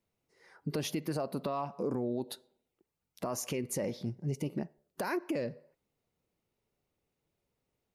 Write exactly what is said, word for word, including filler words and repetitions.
Und dann steht das Auto da, rot, das Kennzeichen. Und ich denke mir, danke!